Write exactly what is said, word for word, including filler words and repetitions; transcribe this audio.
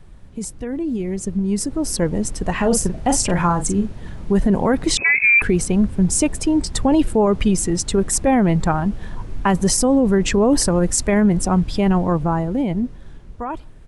His thirty years of musical service to the House of Esterházy, with an orchestra increasing from sixteen to twenty-four pieces to experiment on, as the solo virtuoso experiments on piano or violin, brought